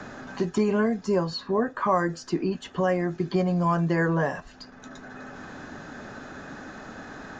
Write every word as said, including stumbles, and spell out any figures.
The dealer deals four cards to each player beginning on their left.